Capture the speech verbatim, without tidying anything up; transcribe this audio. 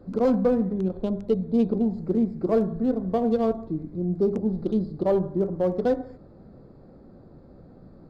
Grolbeuler, qui ont peut-être des grosses grises, Grolbur, Bariatu, une des grosses grises, Grolbur, Bagre,